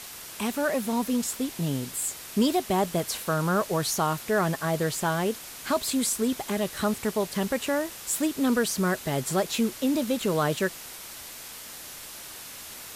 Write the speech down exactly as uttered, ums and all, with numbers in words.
Ever-evolving sleep needs. Need a bed that's firmer or softer on either side? Helps you sleep at a comfortable temperature? Sleep Number smart beds let you individualize your